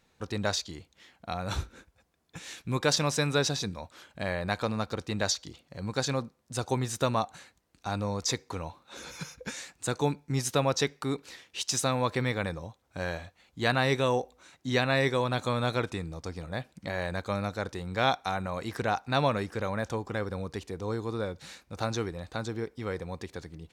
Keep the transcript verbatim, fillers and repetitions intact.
ルティンらしきあの昔の宣材写真の、えー、中野中ルティンらしき、えー、昔の雑魚水玉あのチェックの雑魚水玉チェック七三分けメガネの、えー、嫌な笑顔嫌な笑顔中野中ルティンの時のね、えー、中野中ルティンがあのイクラ生のイクラをねトークライブで持ってきてどういうことだよの誕生日でね誕生日祝いで持ってきた時に